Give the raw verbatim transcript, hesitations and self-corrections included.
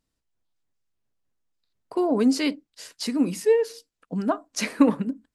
그거 왠지 지금 있을 수 없나? 지금 없나?